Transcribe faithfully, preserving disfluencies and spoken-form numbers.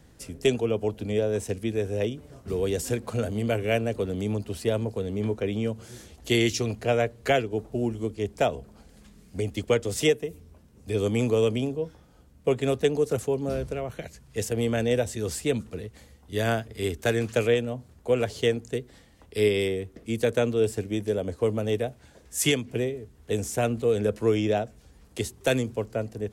Si tengo la oportunidad de servir desde ahí, lo voy a hacer con las mismas ganas, con el mismo entusiasmo, con el mismo cariño que he hecho en cada cargo público que he estado. veinticuatro siete, de domingo a domingo, porque no tengo otra forma de trabajar. Esa mi manera ha sido siempre ya eh, estar en terreno con la gente eh, y tratando de servir de la mejor manera, siempre pensando en la probidad que es tan importante en este